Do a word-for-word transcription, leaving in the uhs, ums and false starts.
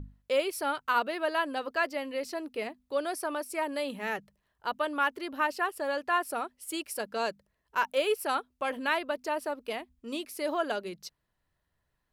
एहिसँ आबयवला नवका जेनरेशनकेँ कोनो समस्या नहि होयत, अपन मातृभाषा सरलतासँ सीखि सकत आ एहिसँ पढ़नाय बच्चासबकेँ नीक सेहो लगैत छै।